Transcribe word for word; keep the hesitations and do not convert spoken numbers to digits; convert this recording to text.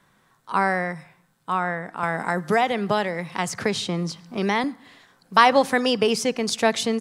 our, our, our, our bread and butter as Christians. Amen? Bible for me, basic instructions.